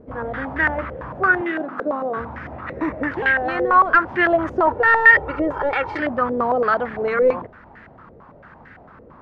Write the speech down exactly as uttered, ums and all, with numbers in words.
You know, I'm feeling so bad because I actually don't know a lot of lyrics.